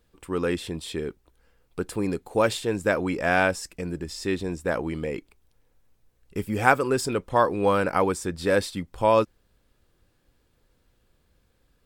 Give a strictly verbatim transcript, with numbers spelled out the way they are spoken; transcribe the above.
relationship between the questions that we ask and the decisions that we make. If you haven't listened to part one, I would suggest you pause